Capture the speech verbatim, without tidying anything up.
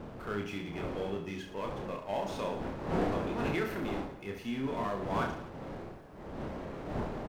encourage you to get a hold of these books, but also uh, we want to hear from you. If you are watching,